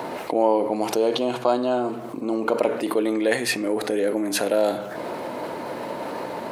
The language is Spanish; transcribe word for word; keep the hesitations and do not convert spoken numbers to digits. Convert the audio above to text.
Como, como estoy aquí en España, nunca practico el inglés y sí me gustaría comenzar a,